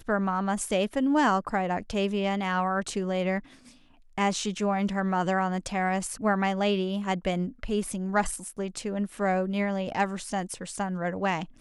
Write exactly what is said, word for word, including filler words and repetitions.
for Mama safe and well," cried Octavia an hour or two later, as she joined her mother on the terrace, where my lady had been pacing restlessly to and fro nearly ever since her son rode away.